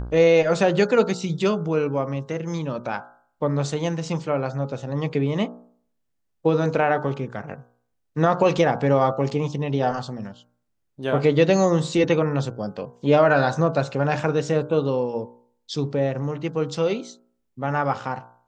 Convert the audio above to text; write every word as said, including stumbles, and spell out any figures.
Eh, o sea, yo creo que si yo vuelvo a meter mi nota cuando se hayan desinflado las notas el año que viene, puedo entrar a cualquier carrera. No a cualquiera, pero a cualquier ingeniería más o menos. Ya. Porque yo tengo un siete con no sé cuánto. Y ahora las notas que van a dejar de ser todo super multiple choice van a bajar.